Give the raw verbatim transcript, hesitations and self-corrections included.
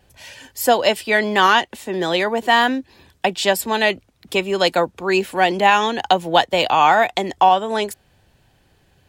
So if you're not familiar with them, I just want to give you like a brief rundown of what they are, and all the links